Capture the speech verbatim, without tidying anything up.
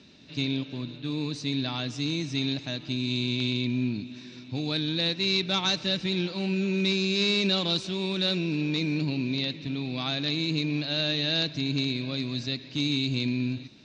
القدوس العزيز الحكيم هو الذي بعث في الأميين رسولا منهم يتلو عليهم آياته ويزكيهم